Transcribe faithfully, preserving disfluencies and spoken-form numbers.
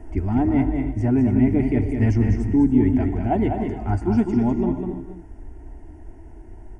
Tilane, zeleni megaherc, dežurni studio i tako dalje, a služećim odlom